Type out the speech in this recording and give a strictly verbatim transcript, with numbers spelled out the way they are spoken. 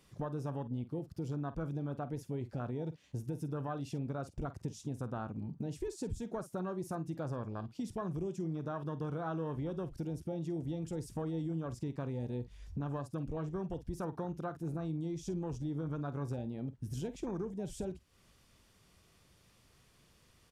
przykłady zawodników, którzy na pewnym etapie swoich karier zdecydowali się grać praktycznie za darmo. Najświeższy przykład stanowi Santi Cazorla. Hiszpan wrócił niedawno do Realu Oviedo, w którym spędził większość swojej juniorskiej kariery. Na własną prośbę podpisał kontrakt z najmniejszym możliwym wynagrodzeniem. Zrzekł się również wszelkich